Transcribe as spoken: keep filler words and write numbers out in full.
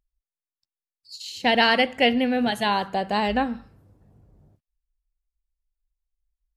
शरारत करने में मजा आता था, है ना।